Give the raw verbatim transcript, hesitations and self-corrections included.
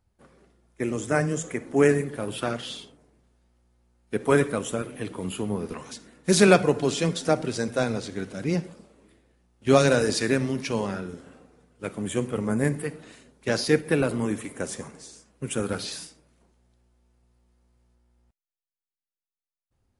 que los daños que pueden causar, que puede causar el consumo de drogas. Esa es la proposición que está presentada en la Secretaría. Yo agradeceré mucho a la Comisión Permanente que acepte las modificaciones. Muchas gracias.